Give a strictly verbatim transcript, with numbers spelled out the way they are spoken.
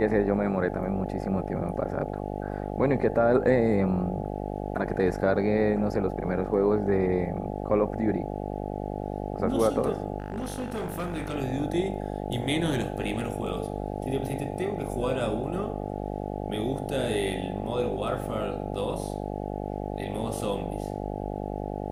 Yo me demoré también muchísimo tiempo en pasarlo. Bueno, ¿y qué tal eh, para que te descargue, no sé, los primeros juegos de Call of Duty? ¿Los has no jugado todos? Tan, no soy tan fan de Call of Duty y menos de los primeros juegos. Si te, si te tengo que jugar a uno, me gusta el Modern Warfare dos, el modo Zombies.